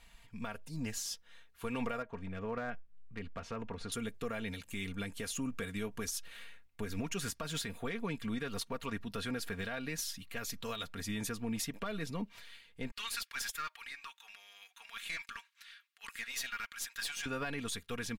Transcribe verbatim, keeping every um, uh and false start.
Martínez fue nombrada coordinadora del pasado proceso electoral en el que el blanquiazul perdió pues pues muchos espacios en juego, incluidas las cuatro diputaciones federales y casi todas las presidencias municipales, ¿no? Entonces, pues estaba poniendo como, como ejemplo, porque dicen la representación ciudadana y los sectores